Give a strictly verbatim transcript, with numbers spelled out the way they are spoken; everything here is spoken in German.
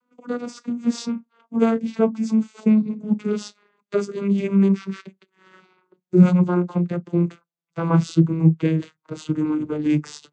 oder das Gewissen, oder ich glaube, diesen Funken Gutes, das in jedem Menschen steckt. Irgendwann kommt der Punkt, da machst du genug Geld, dass du dir mal überlegst,